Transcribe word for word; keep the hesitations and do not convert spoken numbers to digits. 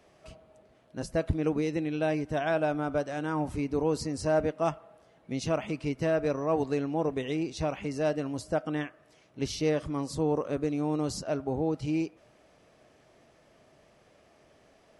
نستكمل بإذن الله تعالى ما بدأناه في دروس سابقة من شرح كتاب الروض المربع شرح زاد المستقنع للشيخ منصور بن يونس البهوتي